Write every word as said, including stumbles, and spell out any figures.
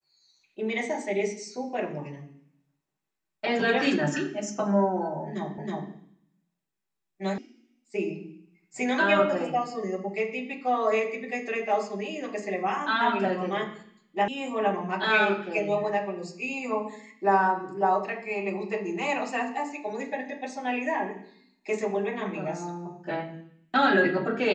Y mira, esa serie es súper buena. Es Mira, latina, ¿sí? Es como... no, no, no, sí. Si no me Ah, equivoco, ok. es de Estados Unidos, porque es típico, es típica historia de Estados Unidos, que se levantan Ah, y ok, la ok, mamá, ok. la hijo, la mamá Ah, que, ok. que no es buena con los hijos, la, la otra que le gusta el dinero, o sea, así como diferentes personalidades que se vuelven amigas. Ah, ok. No, lo digo porque